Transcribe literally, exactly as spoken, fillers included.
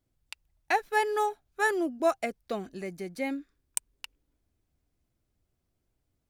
Eƒe no ƒe nugbɔ etɔ̃ le dzedzem.